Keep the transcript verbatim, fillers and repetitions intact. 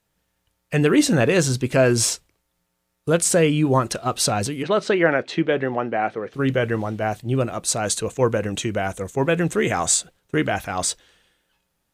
And the reason that is, is because let's say you want to upsize it. Let's say you're in a two bedroom, one bath or a three bedroom, one bath, and you want to upsize to a four bedroom, two bath or a four bedroom, three house, three bath house.